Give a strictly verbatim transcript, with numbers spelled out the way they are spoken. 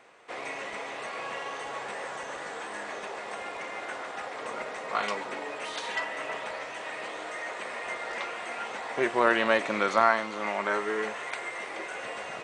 Final groups. People already making designs and whatever.